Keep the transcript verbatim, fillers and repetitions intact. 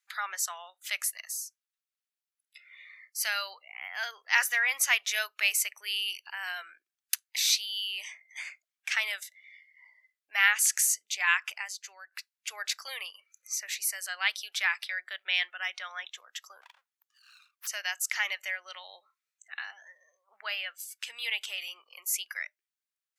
promise I'll fix this. So, uh, as their inside joke, basically, um, she kind of masks Jack as George, George Clooney. So she says, I like you, Jack, you're a good man, but I don't like George Clooney. So that's kind of their little uh, way of communicating in secret.